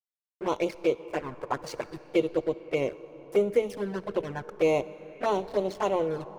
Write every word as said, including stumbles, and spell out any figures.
まあ、エステサロンとか私が行ってるとこって全然そんなことがなくて、まあ、そのサロンに行っ